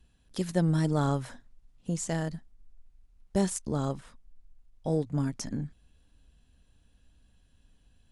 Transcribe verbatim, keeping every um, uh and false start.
"Give them my love," he said. "Best love, old Martin."